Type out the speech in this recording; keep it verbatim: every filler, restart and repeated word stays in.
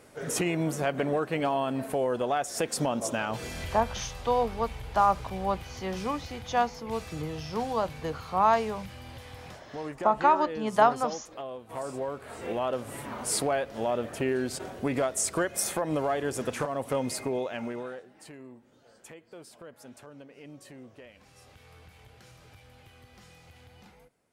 Teams have been working on for the last six months now. Так что вот так вот сижу сейчас, вот лежу, отдыхаю. Пока вот недавно hard work, a lot of sweat, a lot of tears. We got scripts from the writers at the Toronto Film School, and we were to take those scripts and turn them into games.